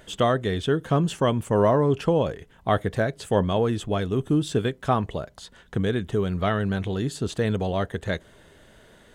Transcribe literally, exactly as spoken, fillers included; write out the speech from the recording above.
Stargazer comes from Ferraro Choi, architects for Maui's Wailuku Civic Complex, committed to environmentally sustainable architecture.